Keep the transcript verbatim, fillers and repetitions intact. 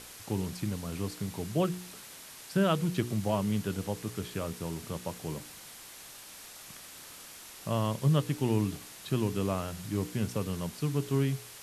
acolo în ține mai jos când cobori, se aduce cumva aminte de faptul că și alții au lucrat pe acolo. Uh, în articolul celor de la European Southern Observatory